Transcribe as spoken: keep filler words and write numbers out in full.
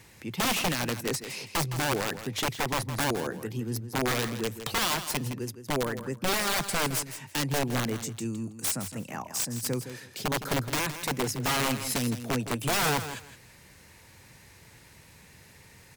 reputation out of this, is bored. Pacheco was bored, that he was bored with plots, and he was bored with narratives, and he wanted to do something else. And so he will come back to this very same point of view